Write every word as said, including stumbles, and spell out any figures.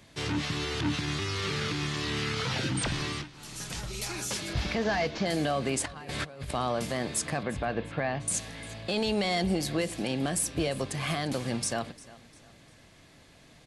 Because I attend all these high-profile events covered by the press, any man who's with me must be able to handle himself